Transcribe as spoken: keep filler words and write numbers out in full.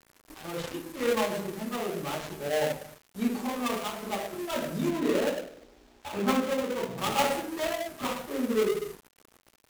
쉽게만 좀 생각하지 마시고 이 코로나 사태가 끝난 이후에 정상적으로 좀 막았을 때 학생들을